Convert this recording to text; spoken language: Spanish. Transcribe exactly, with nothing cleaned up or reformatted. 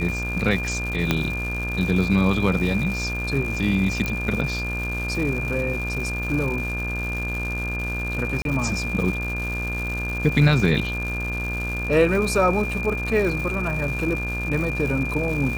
es Rex, el, el de los nuevos guardianes. Sí. Sí, ¿sí te acuerdas? Sí, Rex Explode. Creo que se llama Explode. ¿Qué opinas de él? Él me gustaba mucho porque es un personaje al que le, le metieron como mucho